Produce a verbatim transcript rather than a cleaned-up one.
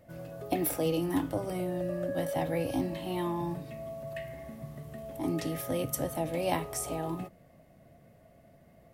inflating that balloon with every inhale and deflates with every exhale.